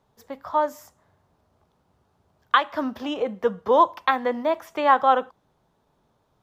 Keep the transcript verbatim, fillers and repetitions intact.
It's because I completed the book and the next day I got a